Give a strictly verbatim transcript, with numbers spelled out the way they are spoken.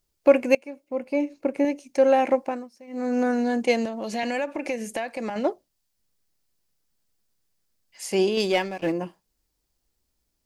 ¿Por qué? ¿De qué? ¿Por qué? ¿Por qué se quitó la ropa? No sé, no, no, no entiendo. O sea, ¿no era porque se estaba quemando? Sí, ya me rindo.